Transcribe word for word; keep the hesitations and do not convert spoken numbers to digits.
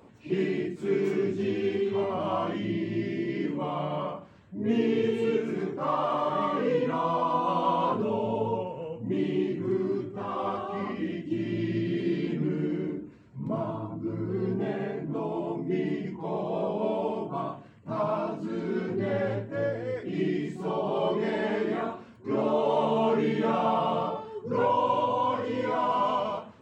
羊飼いは水平らの身豚き絹まぐねのみこば尋ねて急げやグロリアグロリア